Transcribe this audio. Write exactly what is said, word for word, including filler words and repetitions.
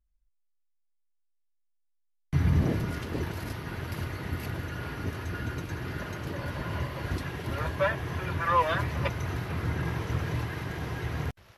Back to the row, eh?